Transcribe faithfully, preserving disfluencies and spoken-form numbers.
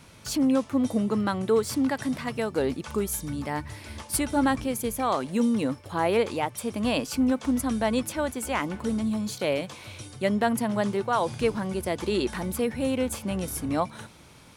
식료품 공급망도 심각한 타격을 입고 있습니다. 슈퍼마켓에서 육류, 과일, 야채 등의 식료품 선반이 채워지지 않고 있는 현실에 연방 장관들과 업계 관계자들이 밤새 회의를 진행했으며